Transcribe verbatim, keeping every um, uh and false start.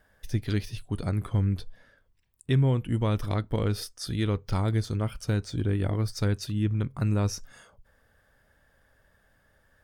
richtig, richtig gut ankommt. Immer und überall tragbar ist, zu jeder Tages- und Nachtzeit, zu jeder Jahreszeit, zu jedem Anlass.